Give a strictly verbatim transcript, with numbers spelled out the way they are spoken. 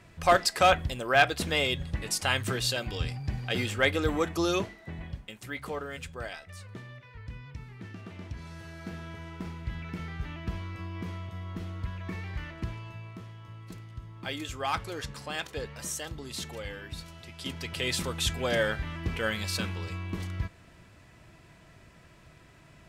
Parts cut and the rabbets made, it's time for assembly. I use regular wood glue and three quarter inch brads. I use Rockler's Clamp It assembly squares to keep the casework square during assembly.